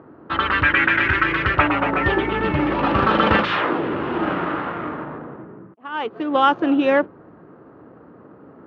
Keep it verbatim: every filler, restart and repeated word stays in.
Hi, Sue Lawson here.